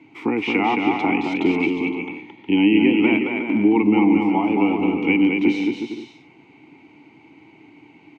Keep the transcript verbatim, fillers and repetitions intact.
fresh aftertaste to it. You know, you get that watermelon flavour, and then it just